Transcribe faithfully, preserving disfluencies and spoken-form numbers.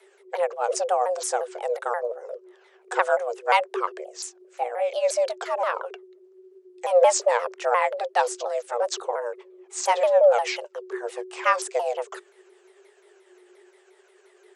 It was adorned the sofa in the garden room, covered with red poppies, very easy to cut out. And Miss Knapp dragged it dustily from its corner, set it in motion, a perfect cascade of